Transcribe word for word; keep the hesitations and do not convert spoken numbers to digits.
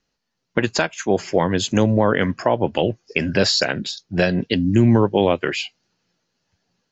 But its actual form is no more improbable, in this sense, than innumerable others.